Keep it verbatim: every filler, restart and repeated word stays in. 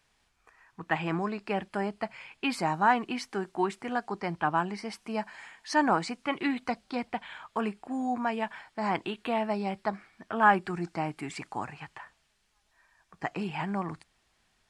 Mutta Hemuli kertoi, että isä vain istui kuistilla kuten tavallisesti ja sanoi sitten yhtäkkiä, että oli kuuma ja vähän ikävä ja että laituri täytyisi korjata. Mutta ei hän ollut